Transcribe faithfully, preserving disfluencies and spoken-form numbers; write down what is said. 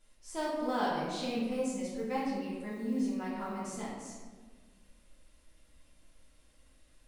Self-love and shamefacedness prevented me from using my common sense.